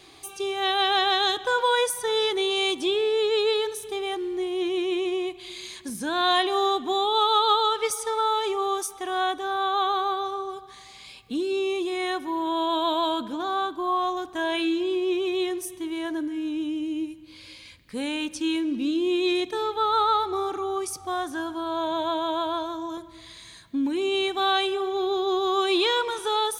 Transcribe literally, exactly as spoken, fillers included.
Твой Сын единственный за любовь свою страдал, и Его глагол таинственный к этим битвам Русь позвал. Мы воюем за